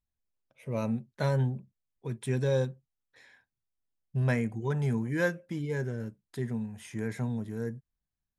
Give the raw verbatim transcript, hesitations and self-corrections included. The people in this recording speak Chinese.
是吧？但我觉得美国纽约毕业的这种学生，我觉得